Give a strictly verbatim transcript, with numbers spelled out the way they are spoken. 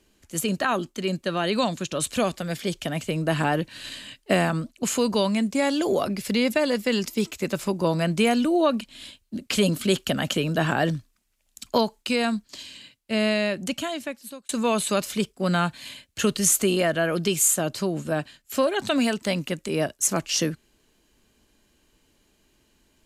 Det är inte alltid, inte varje gång förstås, prata med flickorna kring det här um, och få igång en dialog. För det är väldigt, väldigt viktigt att få igång en dialog kring flickorna kring det här. Och uh, uh, det kan ju faktiskt också vara så att flickorna protesterar och dissar Tove för att de helt enkelt är svartsjuka.